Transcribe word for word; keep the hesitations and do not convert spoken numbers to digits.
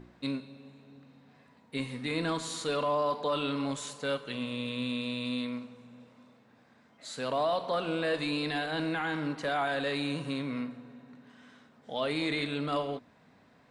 اهدنا الصراط المستقيم صراط الذين أنعمت عليهم غير المغضوب